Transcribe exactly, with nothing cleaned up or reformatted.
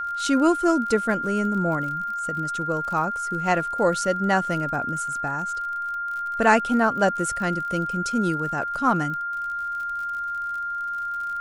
"She will feel differently in the morning," said Mister Wilcox, who had of course said nothing about Missus Bast. "But I cannot let this kind of thing continue without comment."